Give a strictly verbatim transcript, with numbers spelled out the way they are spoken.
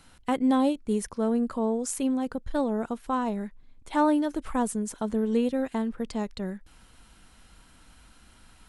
At night, these glowing coals seem like a pillar of fire, telling of the presence of their leader and protector.